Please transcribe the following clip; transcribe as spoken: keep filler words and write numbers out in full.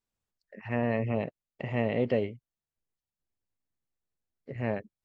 হ্যাঁ হ্যাঁ হ্যাঁ এটাই। হ্যাঁ